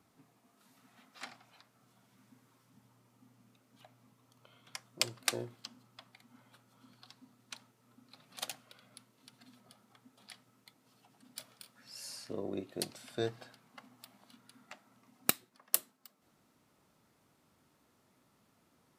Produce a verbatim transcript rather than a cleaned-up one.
Okay. So we could fit